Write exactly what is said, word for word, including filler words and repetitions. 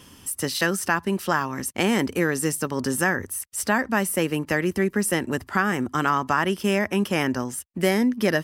to show-stopping flowers and irresistible desserts. Start by saving thirty-three percent with Prime on all body care and candles. Then get a